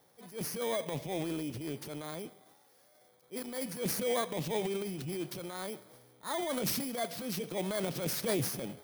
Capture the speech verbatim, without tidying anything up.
Just show up before we leave here tonight. It may just show up before we leave here tonight. I want to see that physical manifestation.